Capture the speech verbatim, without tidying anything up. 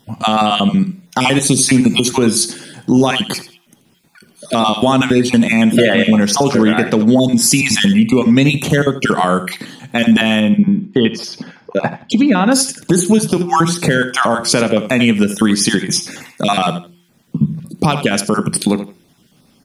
Um, I just assumed that this was like uh, WandaVision and yeah, yeah, Winter Soldier, where you get the one season, you do a mini character arc, and then it's... To be honest, this was the worst character arc setup of any of the three series. Uh, podcast burp, it's